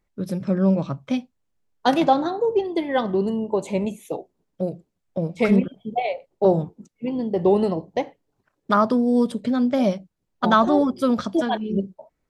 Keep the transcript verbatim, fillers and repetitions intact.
요즘 별론 것 같아? 아니, 난 한국인들이랑 노는 거 재밌어. 어, 어, 근데, 재밌는데, 어, 어, 재밌는데 너는 어때? 나도 좋긴 한데, 아, 어, 나도 좀 한국인들이랑 갑자기, 노는 거.